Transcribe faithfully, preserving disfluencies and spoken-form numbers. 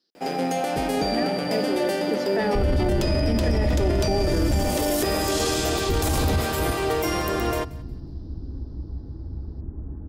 Mount Everest is found on the international border.